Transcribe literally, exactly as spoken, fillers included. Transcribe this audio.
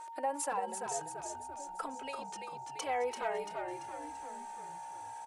and then silence, complete terrifying.